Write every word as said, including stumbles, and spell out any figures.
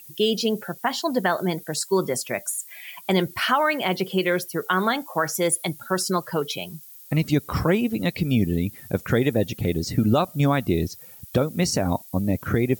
engaging professional development for school districts, and empowering educators through online courses and personal coaching. And if you're craving a community of creative educators who love new ideas, don't miss out on their Creative